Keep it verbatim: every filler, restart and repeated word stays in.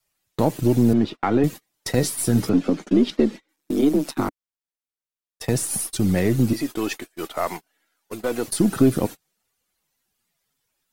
Dort wurden nämlich alle Testzentren verpflichtet, jeden Tag Tests zu melden, die sie durchgeführt haben. Und wer wird Zugriff auf